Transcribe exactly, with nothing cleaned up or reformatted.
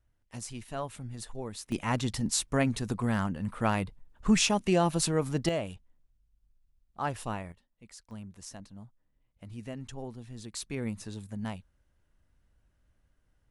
As he fell from his horse, the adjutant sprang to the ground and cried, "Who shot the officer of the day?" "I fired," exclaimed the sentinel, and he then told of his experiences of the night.